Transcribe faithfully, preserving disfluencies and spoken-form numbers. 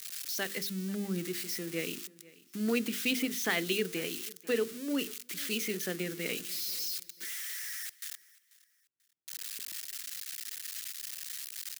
es muy difícil de ahí. Muy difícil salir de ahí. Pero muy difícil salir de ahí.